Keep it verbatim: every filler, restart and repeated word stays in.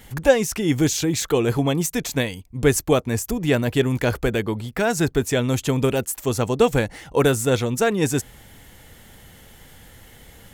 W Gdańskiej Wyższej Szkole Humanistycznej bezpłatne studia na kierunkach pedagogika ze specjalnością doradztwo zawodowe oraz zarządzanie ze